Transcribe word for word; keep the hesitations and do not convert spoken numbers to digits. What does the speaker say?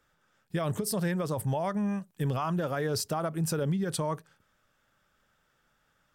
Ja, und kurz noch der Hinweis auf morgen im Rahmen der Reihe Startup Insider Media Talk